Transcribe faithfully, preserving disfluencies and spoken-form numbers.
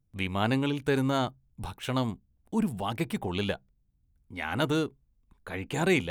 വിമാനങ്ങളിൽ തരുന്ന ഭക്ഷണം ഒരു വകയ്ക്ക് കൊള്ളില്ല, ഞാൻ അത് കഴിക്കാറേയില്ല.